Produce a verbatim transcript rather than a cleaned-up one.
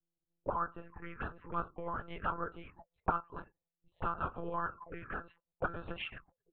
Martin Griffiths was born in Aberdeen, Scotland, the son of Warren Griffiths, a musician.